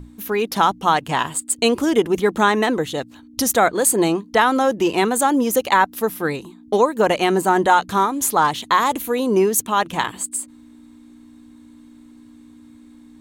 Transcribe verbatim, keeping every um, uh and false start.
Free top podcasts included with your Prime membership. To start listening, download the Amazon Music app for free or go to amazon.com slash ad-free news podcasts.